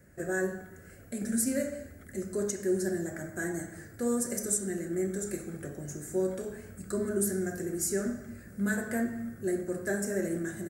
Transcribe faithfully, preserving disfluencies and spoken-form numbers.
E inclusive el coche que usan en la campaña, todos estos son elementos que junto con su foto y cómo lucen en la televisión marcan la importancia de la imagen.